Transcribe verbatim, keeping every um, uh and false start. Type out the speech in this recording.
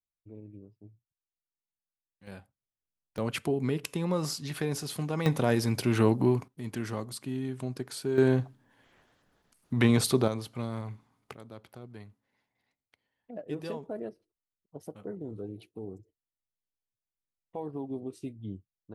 Beleza. É. Então, tipo, meio que tem umas diferenças fundamentais entre o jogo, entre os jogos que vão ter que ser bem estudadas pra para adaptar bem. É, eu sempre Ideal. faria essa Ah, pergunta, né? Tipo, qual jogo eu vou seguir?